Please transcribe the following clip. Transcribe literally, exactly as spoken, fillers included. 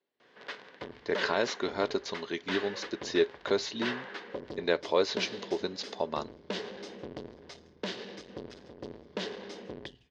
Der Kreis gehörte zum Regierungsbezirk Köslin in der preußischen Provinz Pommern.